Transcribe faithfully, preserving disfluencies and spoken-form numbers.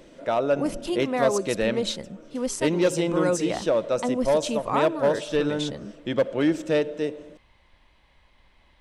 Gallen etwas gedämmt. Denn wir sind uns sicher, dass die Post noch mehr Poststellen überprüft hätte